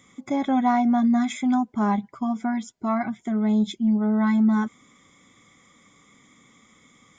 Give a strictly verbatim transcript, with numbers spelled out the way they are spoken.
The Roraima National Park covers part of the range in Roraima.